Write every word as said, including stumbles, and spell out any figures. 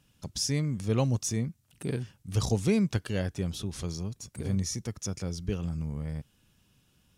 חפשים ולא מוצאים, כן. וחווים את הקריאת ים סוף הזאת, כן. וניסית קצת להסביר לנו...